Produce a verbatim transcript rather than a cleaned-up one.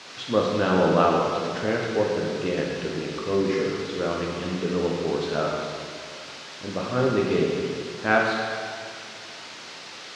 This must now allow us to transport them again to the enclosure surrounding M. de Villefort's house, and behind the gate, past